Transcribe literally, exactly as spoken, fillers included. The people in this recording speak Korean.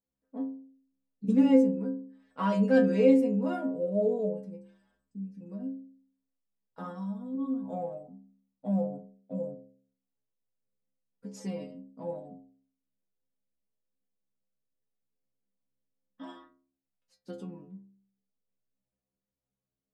어? 이외의 생물? 아, 인간 외의 생물? 오, 되게, 되게 생물? 아, 어, 어, 어, 그치, 어. 진짜 좀